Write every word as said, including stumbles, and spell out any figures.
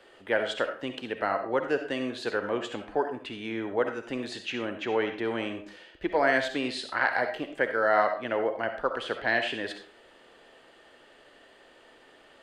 You've got to start thinking about what are the things that are most important to you? What are the things that you enjoy doing? People ask me, I, I can't figure out, you know, what my purpose or passion is.